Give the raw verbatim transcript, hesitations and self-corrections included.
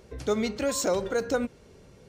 तो मित्रों सौप्रथम